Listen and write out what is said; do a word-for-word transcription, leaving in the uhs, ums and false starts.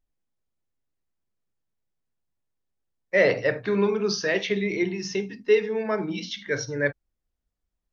É, é porque o número sete ele, ele sempre teve uma mística, assim, né?